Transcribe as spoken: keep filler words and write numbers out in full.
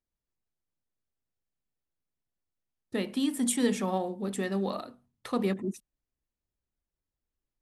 对，第一次去的时候，我觉得我特别不